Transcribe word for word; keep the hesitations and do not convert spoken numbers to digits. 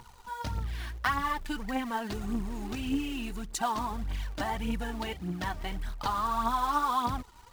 I could wear my Louis Vuitton, but even with nothing on,